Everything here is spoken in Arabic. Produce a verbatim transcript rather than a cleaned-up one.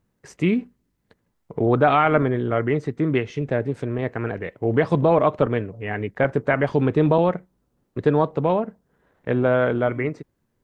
اكس تي، وده اعلى من ال اربعين ستين ب عشرين تلاتين في المية كمان اداء، وبياخد باور اكتر منه. يعني الكارت بتاعي بياخد ميتين باور، ميتين واط باور. ال ال اربعين